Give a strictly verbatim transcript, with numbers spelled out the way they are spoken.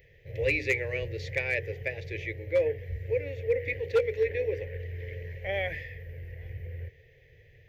blazing around the sky at the fastest you can go. What is what do people typically do with them? Uh,